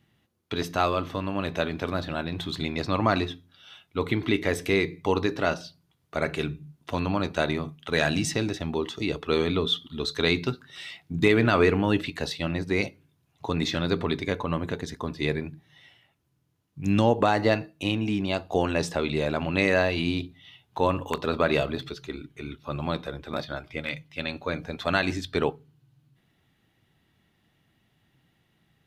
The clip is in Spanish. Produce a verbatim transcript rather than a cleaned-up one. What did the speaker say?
prestado al Fondo Monetario Internacional en sus líneas normales, lo que implica es que por detrás, para que el Fondo Monetario realice el desembolso y apruebe los, los créditos, deben haber modificaciones de condiciones de política económica que se consideren no vayan en línea con la estabilidad de la moneda y con otras variables pues, que el, el Fondo Monetario Internacional tiene, tiene en cuenta en su análisis, pero